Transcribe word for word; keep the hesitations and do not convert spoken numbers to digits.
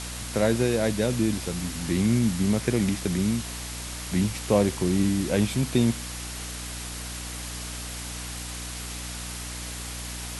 traz a, a ideia dele, sabe? Bem, bem materialista, bem, bem histórico. E a gente não tem